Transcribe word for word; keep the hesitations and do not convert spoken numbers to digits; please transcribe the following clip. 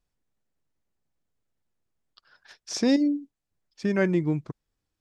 Sí, sí, no hay ningún problema.